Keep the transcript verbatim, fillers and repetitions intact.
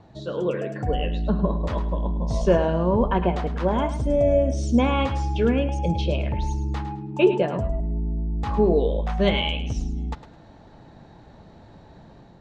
Solar eclipse. Oh. So I got the glasses, snacks, drinks, and chairs. Here you go. Cool, thanks.